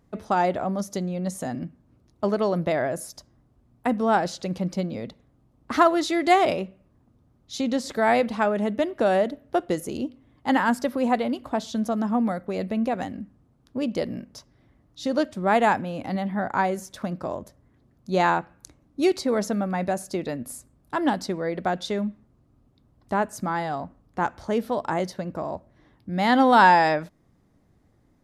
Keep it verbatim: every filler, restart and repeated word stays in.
Replied almost in unison, a little embarrassed. I blushed and continued. How was your day? She described how it had been good, but busy, and asked if we had any questions on the homework we had been given. We didn't. She looked right at me, and in her eyes twinkled. Yeah, you two are some of my best students. I'm not too worried about you. That smile, that playful eye twinkle. Man alive!